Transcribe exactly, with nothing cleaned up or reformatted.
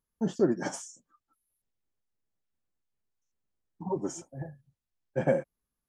一人です。そうですね。ええ。